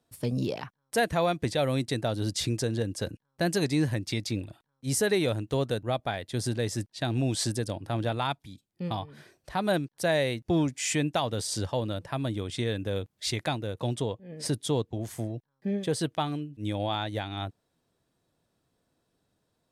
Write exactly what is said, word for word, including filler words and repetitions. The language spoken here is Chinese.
分野啊。在台湾比较容易见到就是清真认证，但这个已经是很接近了。以色列有很多的 rabbi， 就是类似像牧师这种，他们叫拉比、嗯哦、他们在不宣道的时候呢，他们有些人的斜杠的工作是做屠夫、嗯、就是帮牛啊羊啊